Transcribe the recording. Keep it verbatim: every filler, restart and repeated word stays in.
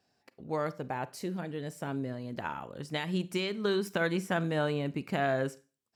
worth about two hundred and some million dollars. Now, he did lose thirty some million because